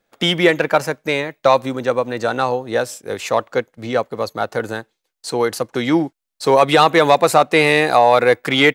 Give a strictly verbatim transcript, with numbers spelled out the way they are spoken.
T भी enter कर सकते हैं टॉप व्यू में जब आपने जाना हो। यस, शॉर्टकट भी आपके पास मेथड्स हैं, so it's up to you. सो अब यहाँ पे हम वापस आते हैं और क्रिएट